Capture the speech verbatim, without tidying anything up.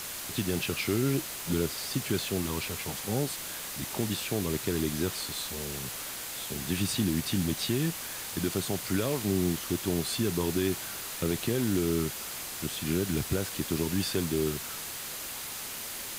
quotidien de chercheuse, de la situation de la recherche en France, des conditions dans lesquelles elle exerce son, son difficile et utile métier. Et de façon plus large, nous souhaitons aussi aborder avec elle le, le sujet de la place qui est aujourd'hui celle de,